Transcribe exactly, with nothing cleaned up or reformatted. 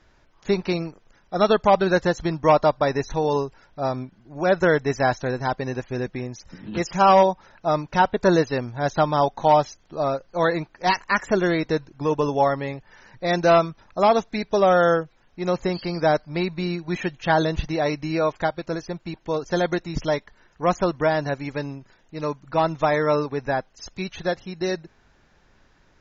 thinking, another problem that has been brought up by this whole um, weather disaster that happened in the Philippines mm-hmm. is how um, capitalism has somehow caused uh, or in- accelerated global warming. And um, a lot of people are, you know, thinking that maybe we should challenge the idea of capitalism. People, celebrities like Russell Brand have even, you know, gone viral with that speech that he did.